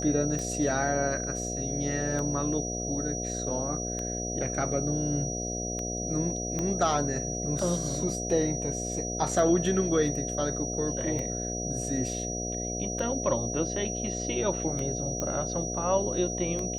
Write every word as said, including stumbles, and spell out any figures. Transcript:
respirando esse ar assim é uma loucura que só, e acaba não, não, não dá, né? Não uhum. sustenta. A saúde não aguenta, a gente fala que o corpo certo. desiste. Então pronto, eu sei que se eu for mesmo para São Paulo, eu tenho